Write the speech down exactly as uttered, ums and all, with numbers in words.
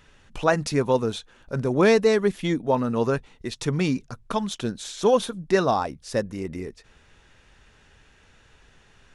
plenty of others, and the way they refute one another is to me a constant source of delight," said the Idiot.